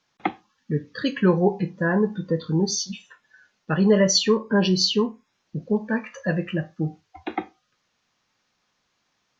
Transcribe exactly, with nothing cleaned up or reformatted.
Le trichloroéthane peut être nocif par inhalation, ingestion ou contact avec la peau.